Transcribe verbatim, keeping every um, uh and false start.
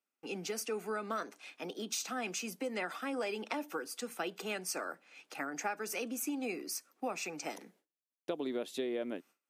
in just over a month, and each time she's been there highlighting efforts to fight cancer. Karen Travers, A B C News, Washington. W S J M